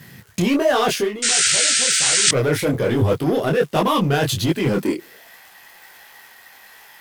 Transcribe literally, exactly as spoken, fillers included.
ટીમે આ શ્રેણીમાં ખરેખર સારું પ્રદર્શન કર્યું હતું અને તમામ મેચ જીતી હતી.